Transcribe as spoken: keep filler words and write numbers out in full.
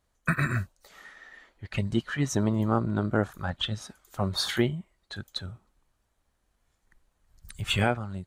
You can decrease the minimum number of matches from three to two. If you have only